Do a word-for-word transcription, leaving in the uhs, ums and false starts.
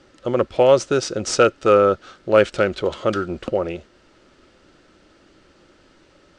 I'm going to pause this and set the lifetime to one hundred twenty.